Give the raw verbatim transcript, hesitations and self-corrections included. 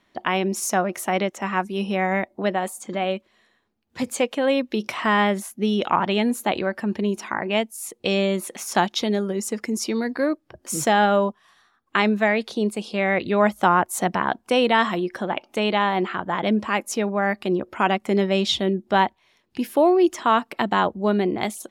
I am so excited to have you here with us today, particularly because the audience that your company targets is such an elusive consumer group. Mm-hmm. So I'm very keen to hear your thoughts about data, how you collect data, and how that impacts your work and your product innovation. But before we talk about womanness,